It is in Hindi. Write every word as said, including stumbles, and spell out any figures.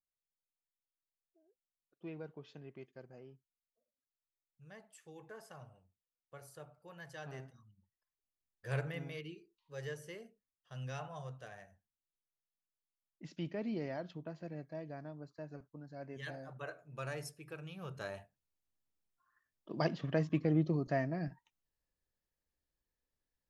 तू एक बार क्वेश्चन रिपीट कर भाई। मैं छोटा सा हूं पर सबको नचा हाँ। देता हूँ। घर में हम्म। मेरी वजह से हंगामा होता है। स्पीकर ही है यार, छोटा सा रहता है, गाना बजता है, सबको नचा देता यार है। अब बड़ा, बड़ा स्पीकर नहीं होता है। तो भाई छोटा स्पीकर भी तो होता है ना।